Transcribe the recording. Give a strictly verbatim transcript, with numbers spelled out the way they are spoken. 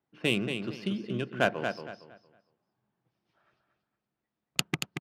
Things to see in your travels.